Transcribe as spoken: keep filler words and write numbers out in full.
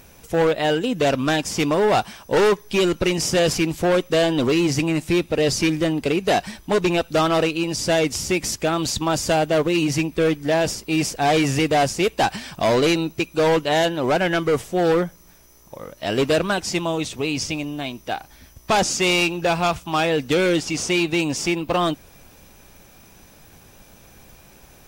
for El Leader Maximoa. O'Kill Princess in fourth, then Raising in fifth, Resilient Crida. Moving up the honorary inside, six comes Masada. Raising third, last is Aizida Sita. Olympic Gold and runner number four, or El Leader Maximo, is racing in ninth. Passing the half mile, Jersey Savings in front.